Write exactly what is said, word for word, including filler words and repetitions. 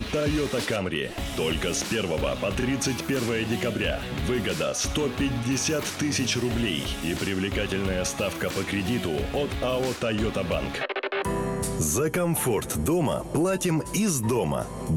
Toyota Camry. Только с первого по тридцать первое декабря. Выгода сто пятьдесят тысяч рублей и привлекательная ставка по кредиту от АО Toyota Bank. За комфорт дома платим из дома.